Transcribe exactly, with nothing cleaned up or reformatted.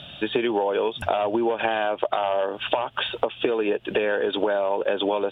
the City Royals. Uh, we will have our Fox affiliate there as well, as well as